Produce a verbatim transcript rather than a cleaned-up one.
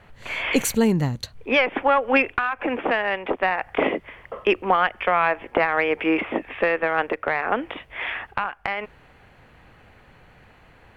Explain that. Yes, well, we are concerned that it might drive dowry abuse further underground. Uh, and